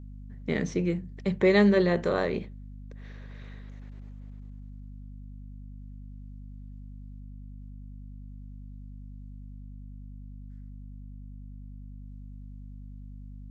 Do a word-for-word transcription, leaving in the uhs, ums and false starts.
Eh, Así que esperándola todavía.